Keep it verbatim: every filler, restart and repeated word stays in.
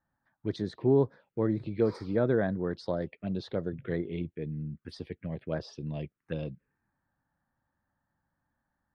which is cool. Or you could go to the other end where it's like undiscovered gray ape in Pacific Northwest and like the